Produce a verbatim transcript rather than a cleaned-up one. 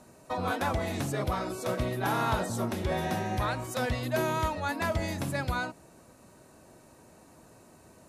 Wana wise wansori la somile wansori do wana wise wan